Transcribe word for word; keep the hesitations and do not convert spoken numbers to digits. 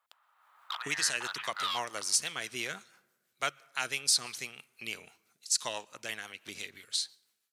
we decided to copy more or less the same idea, but adding something new. It's called dynamic behaviors.